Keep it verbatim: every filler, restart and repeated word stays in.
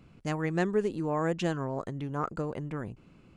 Now remember that you are a general and do not go and drink.